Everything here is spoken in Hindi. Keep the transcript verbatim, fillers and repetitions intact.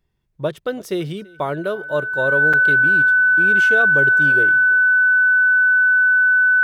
बचपन से ही, पांडव और कौरवों के बीच, ईर्ष्या बढ़ती गई